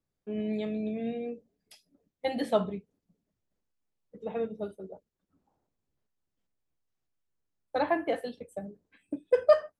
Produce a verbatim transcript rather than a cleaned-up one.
مم، يعني هند صبري. كنت بحب المسلسل ده. صراحة انت اسئلتك سهلة.